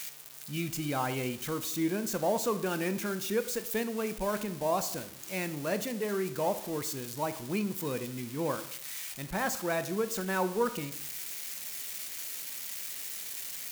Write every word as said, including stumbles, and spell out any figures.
U T I A turf students have also done internships at Fenway Park in Boston and legendary golf courses like Wingfoot in New York. And past graduates are now working